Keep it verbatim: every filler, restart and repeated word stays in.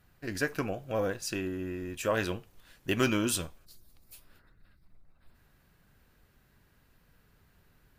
Exactement, ouais, ouais, c'est, tu as raison. Des meneuses.